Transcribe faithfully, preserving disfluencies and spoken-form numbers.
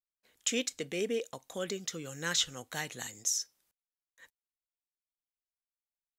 Treat the baby according to your national guidelines.